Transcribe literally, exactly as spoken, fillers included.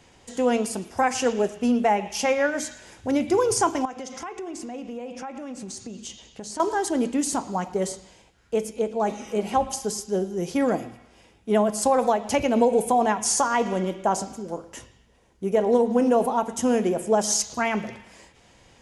Doing some pressure with beanbag chairs. When you're doing something like this, try doing some A B A, try doing some speech. Because sometimes when you do something like this, it's, it, like, it helps the, the, the hearing. You know, it's sort of like taking a mobile phone outside when it doesn't work. You get a little window of opportunity if less scrambled.